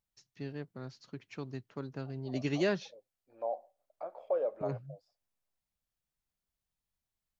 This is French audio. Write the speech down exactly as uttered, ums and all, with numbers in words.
Inspiré par la structure des toiles d'araignée. Les grillages? Non. Incroyable la Mhm. réponse.